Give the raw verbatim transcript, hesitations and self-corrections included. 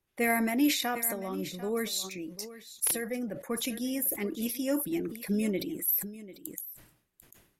There are many shops are along many Bloor shops Street, along Street serving the Portuguese and Ethiopian communities. communities.